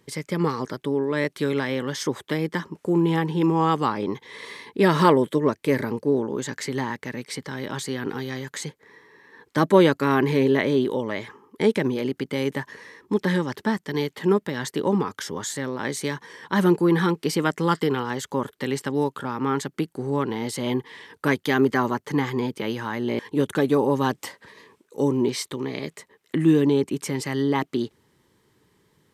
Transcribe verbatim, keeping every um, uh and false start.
ja maalta tulleet, joilla ei ole suhteita, kunnianhimoa vain, ja halu tulla kerran kuuluisaksi lääkäriksi tai asianajajaksi. Tapojakaan heillä ei ole, eikä mielipiteitä, mutta he ovat päättäneet nopeasti omaksua sellaisia, aivan kuin hankkisivat latinalaiskorttelista vuokraamaansa pikkuhuoneeseen kaikkea, mitä ovat nähneet ja ihailleet, jotka jo ovat onnistuneet, lyöneet itsensä läpi.